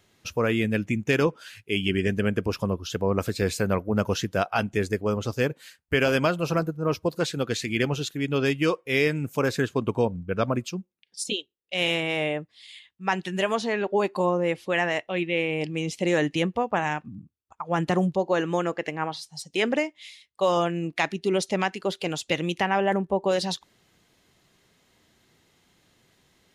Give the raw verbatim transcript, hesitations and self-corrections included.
por ahí en el tintero, eh, y evidentemente pues cuando sepamos la fecha de estreno alguna cosita antes de que podemos hacer, pero además no solamente tendremos podcast, sino que seguiremos escribiendo de ello en fuera de series punto com, ¿verdad, Marichu? Sí, eh, mantendremos el hueco de fuera de hoy del Ministerio del Tiempo para aguantar un poco el mono que tengamos hasta septiembre, con capítulos temáticos que nos permitan hablar un poco de esas cosas